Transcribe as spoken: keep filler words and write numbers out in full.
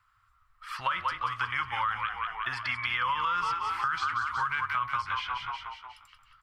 Flight of the Newborn is Di Meola's first recorded composition.